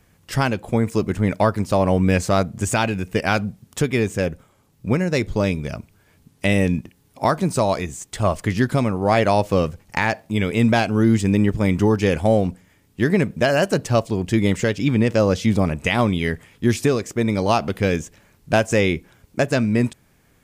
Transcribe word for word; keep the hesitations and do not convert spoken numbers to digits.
trying to coin flip between Arkansas and Ole Miss. So I decided to th- I took it and said, when are they playing them? And Arkansas is tough because you're coming right off of at you know in Baton Rouge, and then you're playing Georgia at home. You're gonna that, that's a tough little two game stretch. Even if L S U's on a down year, you're still expending a lot because that's a that's a mental.